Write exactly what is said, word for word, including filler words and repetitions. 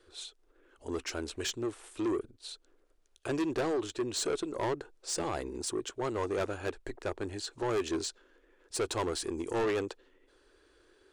on the transmission of fluids, and indulged in certain odd signs which one or the other had picked up in his voyages, Sir Thomas in the Orient,